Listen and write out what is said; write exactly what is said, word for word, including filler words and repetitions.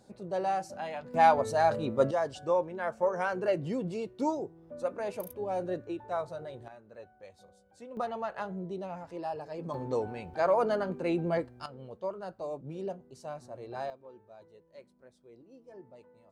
Ito dalas ay ang Kawasaki Bajaj Dominar four hundred U G two sa presyong two hundred eight thousand nine hundred pesos. Sino ba naman ang hindi nakakakilala kay Mang Domeng? Karoon na ng trademark ang motor na to bilang isa sa reliable budget expressway legal bike ngayon.